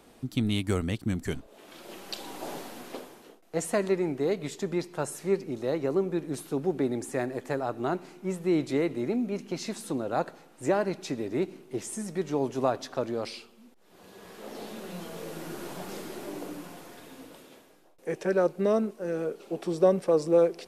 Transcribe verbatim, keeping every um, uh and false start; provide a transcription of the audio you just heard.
kimliği görmek mümkün. Eserlerinde güçlü bir tasvir ile yalın bir üslubu benimseyen Etel Adnan, izleyiciye derin bir keşif sunarak ziyaretçileri eşsiz bir yolculuğa çıkarıyor. Etel Adnan otuzdan fazla